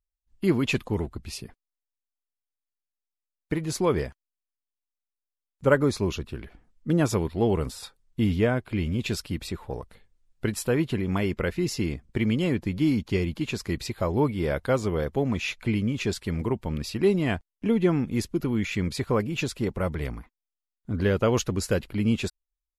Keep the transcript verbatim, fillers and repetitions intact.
и вычетку рукописи. Предисловие. Дорогой слушатель, меня зовут Лоуренс, и я клинический психолог. Представители моей профессии применяют идеи теоретической психологии, оказывая помощь клиническим группам населения, людям, испытывающим психологические проблемы. Для того, чтобы стать клиническим